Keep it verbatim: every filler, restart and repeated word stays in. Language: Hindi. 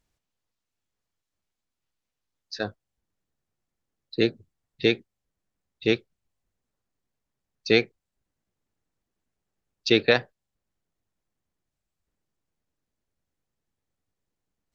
अच्छा। ठीक। ठीक। ठीक। ठीक। ठीक है।